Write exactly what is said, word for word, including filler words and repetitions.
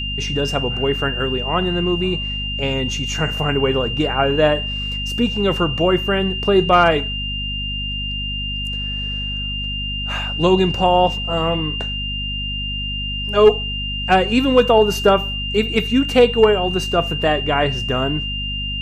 She does have a boyfriend early on in the movie, and she's trying to find a way to like get out of that. Speaking of her boyfriend, played by Logan Paul, um, nope. Uh, even with all the stuff, if if you take away all the stuff that that guy has done,